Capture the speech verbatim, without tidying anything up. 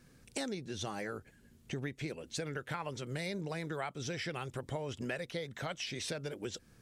any desire to repeal it. Senator Collins of Maine blamed her opposition on proposed Medicaid cuts. She said that it was